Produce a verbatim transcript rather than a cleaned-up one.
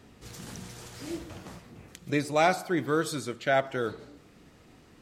These last three verses of chapter